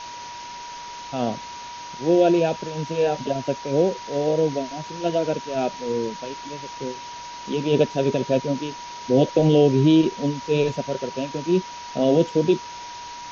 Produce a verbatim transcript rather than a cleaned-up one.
हाँ, वो वाली आप ट्रेन से आप जा सकते हो, और वहाँ शिमला जा करके आप बाइक ले सकते हो। ये भी एक अच्छा विकल्प है, क्योंकि बहुत कम लोग ही उनसे सफ़र करते हैं, क्योंकि अ, वो छोटी